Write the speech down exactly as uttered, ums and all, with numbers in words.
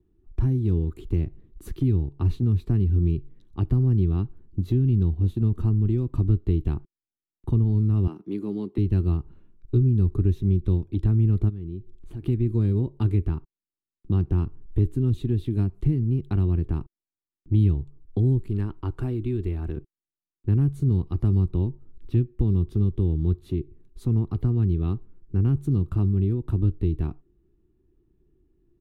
太陽を着て月を足の下に踏み、頭には十二の星の冠をかぶっていた。この女は身ごもっていたが、海の苦しみと痛みのために叫び声を上げた。また別の印が天に現れた。見よ、大きな赤い竜である。七つの頭と十本の角とを持ち、その頭には七つの冠をかぶっていた。